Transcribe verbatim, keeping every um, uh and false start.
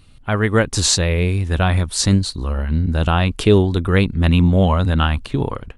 I regret to say that I have since learned that I killed a great many more than I cured.